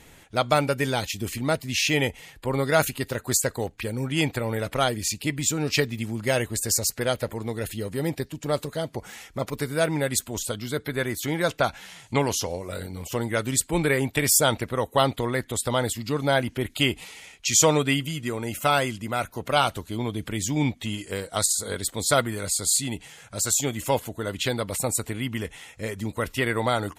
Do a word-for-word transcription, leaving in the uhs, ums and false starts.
La banda dell'acido, filmati di scene pornografiche tra questa coppia, non rientrano nella privacy. Che bisogno c'è di divulgare questa esasperata pornografia? Ovviamente è tutto un altro campo, ma potete darmi una risposta. Giuseppe D'Arezzo, in realtà non lo so, non sono in grado di rispondere. È interessante però quanto ho letto stamane sui giornali, perché ci sono dei video nei file di Marco Prato, che è uno dei presunti eh, ass- responsabili dell'assassino assassino di Foffo, quella vicenda abbastanza terribile eh, di un quartiere romano, il